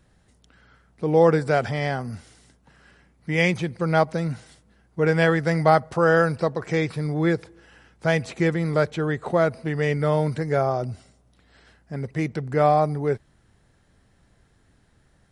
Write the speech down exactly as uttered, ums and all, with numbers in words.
The Lord is at hand. Be anxious for nothing, but in everything by prayer and supplication with thanksgiving, let your requests be made known to God. And the peace of God with